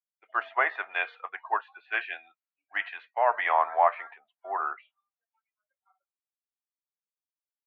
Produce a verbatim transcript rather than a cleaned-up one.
The persuasiveness of the court's decision reaches far beyond Washington's borders.